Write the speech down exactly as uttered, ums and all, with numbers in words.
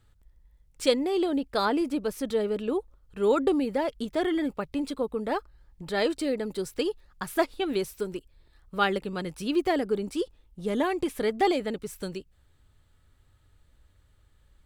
చెన్నైలోని college bus డ్రైవర్లు road మీద ఇతరులని పట్టించుకోకుండా డ్రైవ్ చెయ్యడం చూస్తే అసహ్యం వేస్తుంది. వాళ్ళకి మన జీవితాల గురించి ఎలాంటి శ్రద్ధ లేదనిపిస్తుంది.